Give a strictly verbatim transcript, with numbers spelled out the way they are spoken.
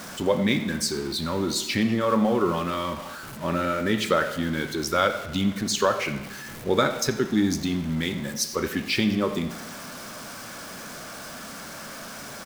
So what maintenance is, you know, is changing out a motor on a on an H V A C unit, is that deemed construction? Well, that typically is deemed maintenance, but if you're changing out the